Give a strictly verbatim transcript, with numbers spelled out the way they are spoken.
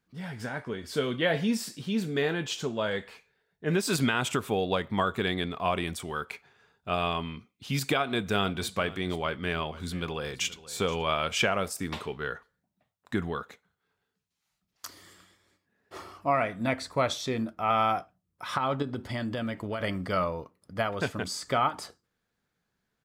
Yeah, exactly. So yeah, he's he's managed to like, and this is masterful like marketing and audience work. Um, he's gotten it done despite being a white male who's middle-aged. So uh, shout out Stephen Colbert. Good work. All right, next question. Uh, how did the pandemic wedding go? That was from Scott.